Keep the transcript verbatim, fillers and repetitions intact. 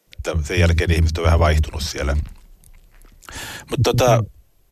Sen jälkeen ihmiset on vähän vaihtunut siellä. Mutta tota,